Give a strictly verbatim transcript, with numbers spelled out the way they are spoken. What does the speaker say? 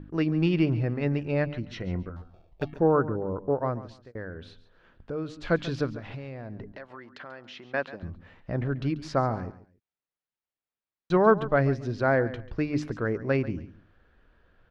meeting him in the antechamber, the corridor, or on the stairs. Those touches of the hand every time she met him, and her deep sigh. Absorbed by his desire to please the great lady,